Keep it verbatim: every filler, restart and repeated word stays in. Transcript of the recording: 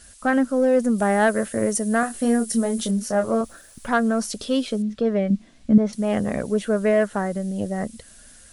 Chroniclers and biographers have not failed to mention several prognostications given in this manner, which were verified in the event.